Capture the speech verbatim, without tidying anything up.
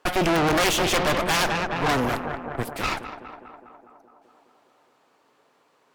into a relationship of at one with God.